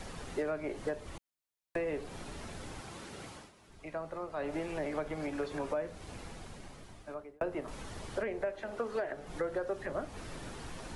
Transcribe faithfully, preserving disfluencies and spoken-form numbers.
ඒ වගේ ඊට අමතරව සයිබින් ඒ වගේම Windows Mobile ඒ වගේ දේවල් තියෙනවා. ඒතර ඉන්ට්‍රැක්ෂන් tools Android ගත්තොත් එහෙම